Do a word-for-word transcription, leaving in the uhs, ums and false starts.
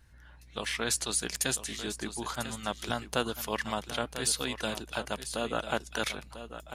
Los restos del castillo dibujan una planta de forma trapezoidal adaptada al terreno.